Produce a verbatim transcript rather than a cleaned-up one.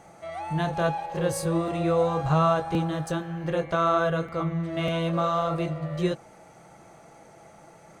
न तत्र सूर्यो भाति न चन्द्रतारकं नेमा विद्युत्